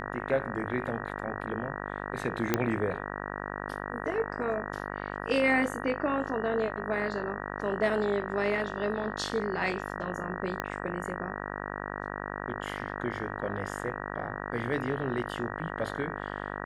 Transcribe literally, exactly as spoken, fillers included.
c'est quelques degrés tranquillement, et c'est toujours l'hiver. D'accord. Et euh, c'était quand ton dernier voyage alors? Ton dernier voyage vraiment chill life dans un pays que tu connaissais pas? Que, tu, que je connaissais pas. Mais je vais dire l'Éthiopie parce que